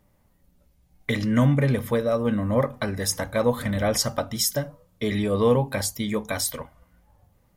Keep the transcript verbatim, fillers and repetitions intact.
El nombre le fue dado en honor al destacado general zapatista Heliodoro Castillo Castro.